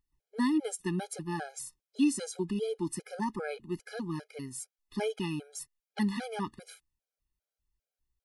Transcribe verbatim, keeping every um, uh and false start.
Known as the metaverse, users will be able to collaborate with co-workers, play games, and hang out with